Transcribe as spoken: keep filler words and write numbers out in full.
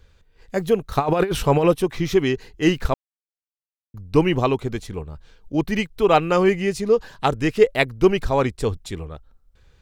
একজন খাবারের সমালোচক হিসেবে, এই খাবার একদমই ভালো খেতে ছিল না। অতিরিক্ত রান্না হয়ে গিয়েছিল আর দেখে একদমই খাওয়ার ইচ্ছা হচ্ছিল না।